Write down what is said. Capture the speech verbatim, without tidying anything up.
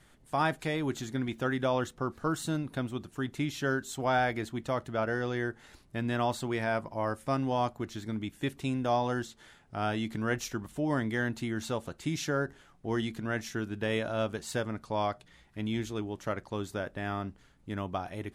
five K, which is going to be thirty dollars per person, comes with the free T-shirt, swag, as we talked about earlier. And then also we have our Fun Walk, which is going to be fifteen dollars. Uh, you can register before and guarantee yourself a T-shirt, or you can register the day of at seven o'clock, and usually we'll try to close that down, you know, by eight